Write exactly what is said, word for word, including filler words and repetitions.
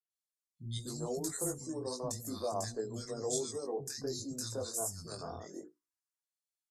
Inoltre furono attivate numerose rotte internazionali.